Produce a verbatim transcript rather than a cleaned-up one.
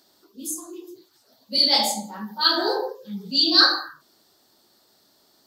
We submit. We were grandfather and Veena